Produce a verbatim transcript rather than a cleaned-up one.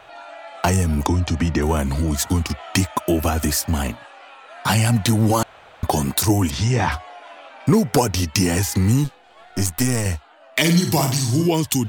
I am going to be the one who is going to take over this mine. I am the one in control here. Nobody dares me. Is there anybody who wants to